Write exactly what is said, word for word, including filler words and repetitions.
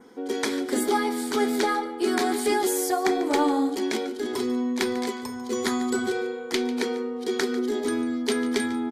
Cause life without you feels so wrong.